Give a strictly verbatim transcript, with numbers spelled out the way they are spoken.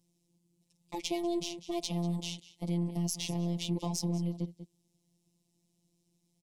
Our challenge, my challenge. I didn't ask Shyla if she also wanted it.